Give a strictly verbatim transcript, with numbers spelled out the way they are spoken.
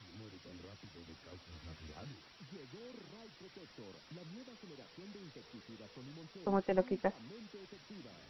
muere tan rápido de causas naturales. Llegó Ray Protector, la nueva generación de insecticidas con limonchero. ¿Cómo te lo quitas?